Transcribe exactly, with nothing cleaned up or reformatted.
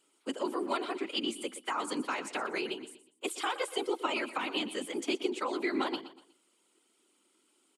With over one hundred eighty-six thousand five-star ratings, it's time to simplify your finances and take control of your money.